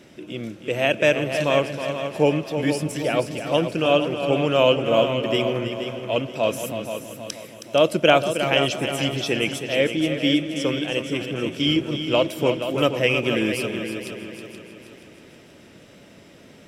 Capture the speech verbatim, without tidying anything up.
im Beherbergungsmarkt kommt, müssen sich auch die kantonalen und kommunalen Rahmenbedingungen anpassen. Dazu braucht es keine spezifische Lex Airbnb, sondern eine technologie- und plattformunabhängige Lösung.